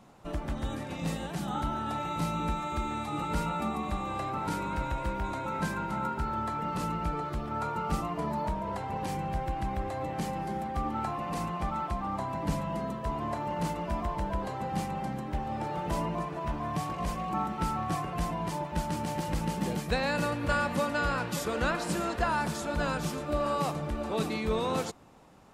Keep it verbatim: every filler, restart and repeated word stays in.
Delo na ponad, što naš čudak, što naš ubo, od još